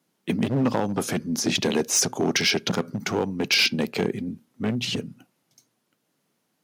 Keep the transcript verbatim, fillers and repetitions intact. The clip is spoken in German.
Im Innenraum befindet sich der letzte gotische Treppenturm mit Schnecke in München.